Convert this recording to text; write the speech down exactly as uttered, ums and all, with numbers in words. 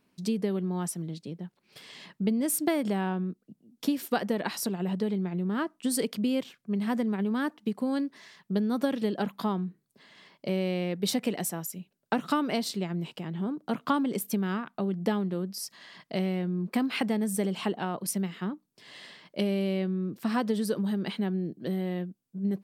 جديدة والمواسم الجديدة. بالنسبة لكيف بقدر أحصل على هدول المعلومات، جزء كبير من هذا المعلومات بيكون بالنظر للأرقام بشكل أساسي. أرقام إيش اللي عم نحكي عنهم؟ أرقام الاستماع أو الداونلودز، كم حدا نزل الحلقة وسمعها. فهذا جزء مهم إحنا